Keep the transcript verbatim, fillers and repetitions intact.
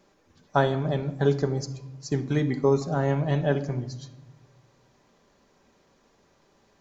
I am an alchemist simply because I am an alchemist.